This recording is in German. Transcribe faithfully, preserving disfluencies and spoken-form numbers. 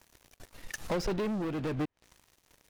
Außerdem wurde der